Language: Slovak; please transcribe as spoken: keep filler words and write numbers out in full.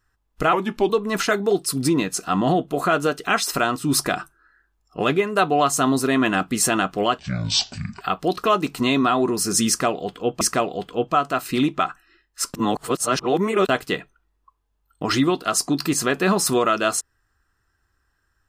Pravdepodobne však bol cudzinec a mohol pochádzať až z Francúzska. Legenda bola samozrejme napísaná po latinsky a podklady k nej Maurus získal od, op- získal od opáta Filipa. O život a skutky svätého Svorada